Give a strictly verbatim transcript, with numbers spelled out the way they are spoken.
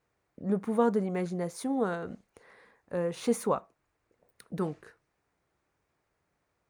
le pouvoir de l'imagination, heu heu, chez soi. Donc